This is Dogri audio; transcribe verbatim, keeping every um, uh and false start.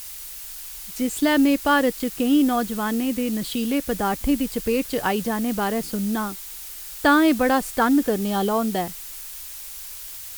जिसलै में भारत च केईं नौजवानें दे नशीले पदार्थें दी चपेट च आई जाने बारै सुनना आं तां एह् बड़ा सटन्न करने आह्‌ला होंदा ऐ।